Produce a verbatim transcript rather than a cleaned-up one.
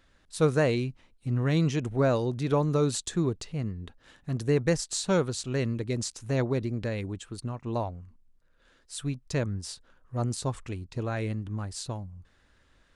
So they, in ranged well, did on those two attend, and their best service lend against their wedding day, which was not long. Sweet Thames, run softly till I end my song.